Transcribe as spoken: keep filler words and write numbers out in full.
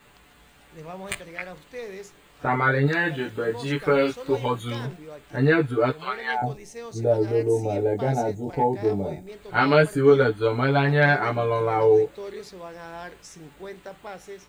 Les vamos a entregar a ustedes. Samalenya Jubaji first to Hozu, and you do at La Loma, La Gana do Hodoma. I'm a civil at Zomalanya, Amalolao. Se van a dar cincuenta pases